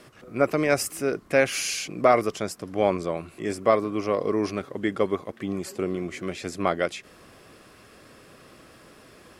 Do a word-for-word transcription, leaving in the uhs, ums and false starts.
Natomiast też bardzo często błądzą. Jest bardzo dużo różnych obiegowych opinii, z którymi musimy się zmagać.